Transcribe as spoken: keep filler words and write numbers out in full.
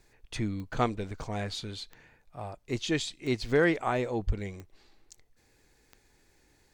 to come to the classes. Uh, it's just, it's very eye-opening.